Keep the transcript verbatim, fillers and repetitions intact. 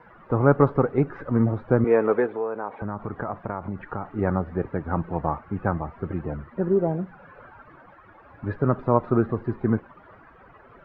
Tohle je Prostor X a mým hostem je nově zvolená senátorka a právnička Jana Zwiertek-Hamplová. Vítám vás, dobrý den. Dobrý den. Vy jste napsala v souvislosti s těmi